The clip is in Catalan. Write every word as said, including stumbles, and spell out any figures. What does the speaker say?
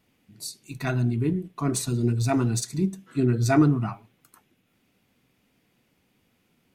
I cada nivell consta d'un examen escrit i un examen oral.